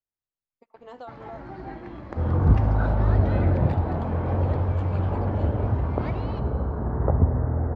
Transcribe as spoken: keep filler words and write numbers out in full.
¿Te imaginas estar en un lado?